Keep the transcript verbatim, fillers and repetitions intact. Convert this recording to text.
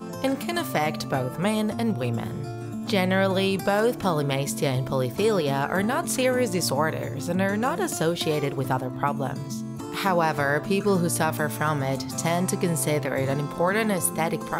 and can affect both men and women. Generally, both polymastia and polyphilia are not serious disorders and are not associated with other problems. However, people who suffer from it tend to consider it an important aesthetic problem.